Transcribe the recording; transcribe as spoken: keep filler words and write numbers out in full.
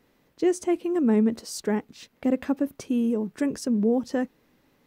Just taking a moment to stretch, get a cup of tea or drink some water